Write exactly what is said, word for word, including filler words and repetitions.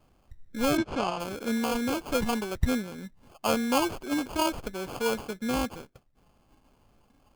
Words are, in my not so humble opinion, a most inexhaustible source of magic.